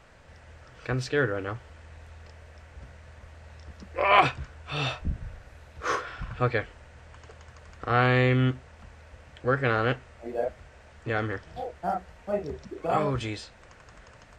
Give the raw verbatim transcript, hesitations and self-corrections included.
Kind of scared right now. Ah! Okay. I'm working on it. Are you there? Yeah, I'm here. Oh, jeez.